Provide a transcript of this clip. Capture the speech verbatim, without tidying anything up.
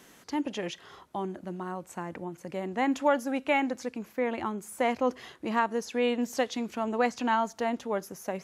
Temperatures on the mild side once again. Then towards the weekend, it's looking fairly unsettled. We have this rain stretching from the Western Isles down towards the south